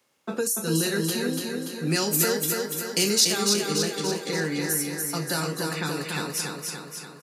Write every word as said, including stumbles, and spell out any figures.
The literature, Milford, Innishowen electoral areas of Donegal County Council.